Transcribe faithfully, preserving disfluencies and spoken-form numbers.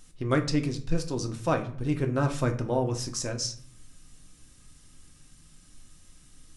He might take his pistols and fight, but he could not fight them all with success.